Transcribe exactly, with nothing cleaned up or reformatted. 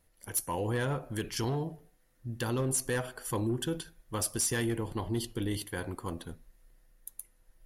Als Bauherr wird Jean d'Alonsberg vermutet, was bisher jedoch noch nicht belegt werden konnte.